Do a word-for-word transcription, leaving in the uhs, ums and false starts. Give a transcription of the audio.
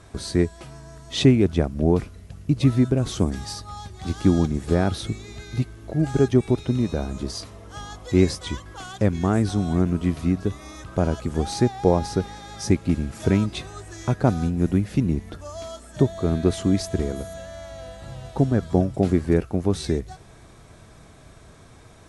você, cheia de amor e de vibrações, de que o universo lhe cubra de oportunidades. Este é mais um ano de vida para que você possa seguir em frente a caminho do infinito, tocando a sua estrela. Como é bom conviver com você!